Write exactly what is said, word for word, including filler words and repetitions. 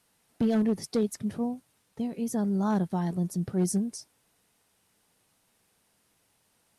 be under the state's control. There is a lot of violence in prisons.